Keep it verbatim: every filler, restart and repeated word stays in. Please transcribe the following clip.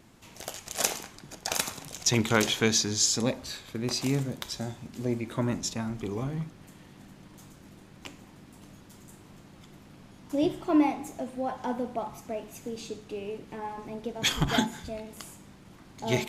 Team Coach versus Select for this year, but uh, leave your comments down below. Leave comments of what other box breaks we should do, um, and give us suggestions. Yeah,